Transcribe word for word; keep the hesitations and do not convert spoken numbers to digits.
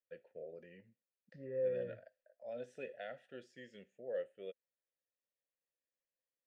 like quality. Yeah. And then honestly, after season four, I feel like